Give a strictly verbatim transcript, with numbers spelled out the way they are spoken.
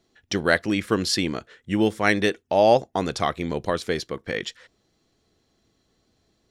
directly from SEMA. You will find it all on the Talking Mopars Facebook page.